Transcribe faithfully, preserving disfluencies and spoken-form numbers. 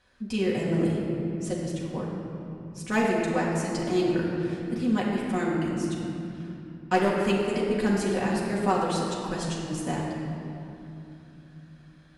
"Dear Emily," said Mister Horton, striving to wax into anger that he might be firm against her, "I don't think that it becomes you to ask your father such a question as that."